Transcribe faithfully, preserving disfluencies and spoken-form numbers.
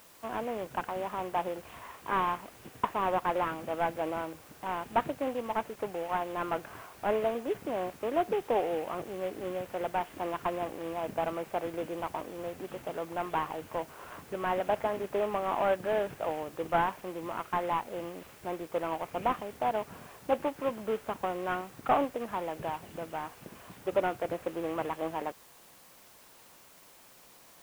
ano yung kakayahan dahil uh, asawa ka lang, diba, ganon. Uh, bakit hindi mo kasi subukan na mag-online business? Tulad dito, oh, ang ingay-ingay sa labas, kanya-kanyang ingay, pero may sarili din akong ingay dito sa loob ng bahay ko. Lumalabas lang dito yung mga orders, o, oh, diba, hindi mo akalain, nandito lang ako sa bahay, pero nagpo-produce ako ng kaunting halaga, diba? Hindi ko naman pwede sabihin malaking halaga.